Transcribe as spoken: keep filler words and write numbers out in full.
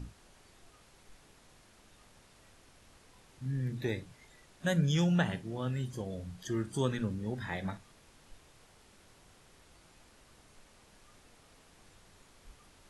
嗯，对。那你有买过那种就是做那种牛排吗？